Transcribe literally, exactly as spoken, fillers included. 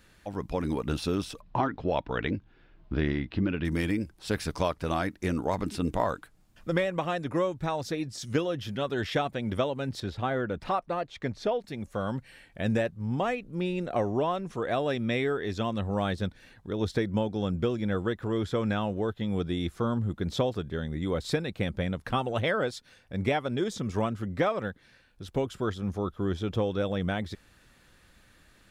All reporting witnesses aren't cooperating. The community meeting, six o'clock tonight in Robinson Park. The man behind the Grove Palisades Village and other shopping developments has hired a top-notch consulting firm, and that might mean a run for L A mayor is on the horizon. Real estate mogul and billionaire Rick Caruso now working with the firm who consulted during the U S Senate campaign of Kamala Harris and Gavin Newsom's run for governor. The spokesperson for Caruso told L A Magazine.